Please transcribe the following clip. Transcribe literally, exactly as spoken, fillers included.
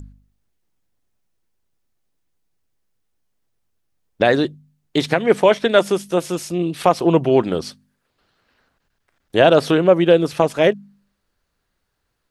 Na, also, ich kann mir vorstellen, dass es, dass es ein Fass ohne Boden ist. Ja, dass du immer wieder in das Fass rein.